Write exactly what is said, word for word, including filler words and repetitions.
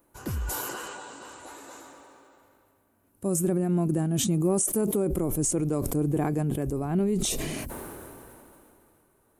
Pozdravljam mog današnjeg gosta, to je profesor doktor Dragan Radovanović,